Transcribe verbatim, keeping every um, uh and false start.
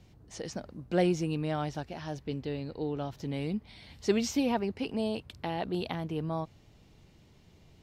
so it's not blazing in my eyes like it has been doing all afternoon. So we're just here having a picnic, uh, me, Andy and Mark.